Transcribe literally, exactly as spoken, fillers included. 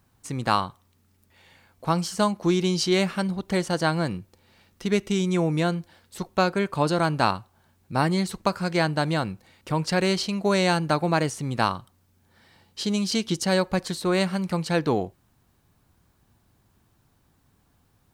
있습니다. 광시성 구일인시의 한 호텔 사장은 티베트인이 오면 숙박을 거절한다. 만일 숙박하게 한다면 경찰에 신고해야 한다고 말했습니다. 신잉시 기차역 파출소의 한 경찰도